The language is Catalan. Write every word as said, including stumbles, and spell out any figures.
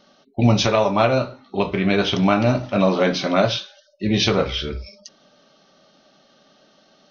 Començarà la mare la primera setmana en els anys senars i viceversa.